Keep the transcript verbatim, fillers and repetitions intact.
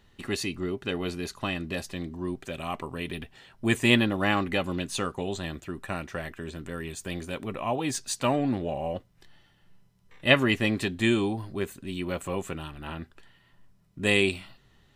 secrecy group. There was this clandestine group that operated within and around government circles and through contractors and various things that would always stonewall everything to do with the U F O phenomenon. They